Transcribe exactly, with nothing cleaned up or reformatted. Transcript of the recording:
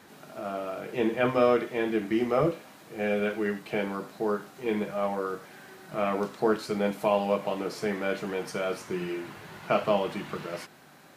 uh, in M mode and in B mode, and that we can report in our uh, reports and then follow up on those same measurements as the pathology progresses.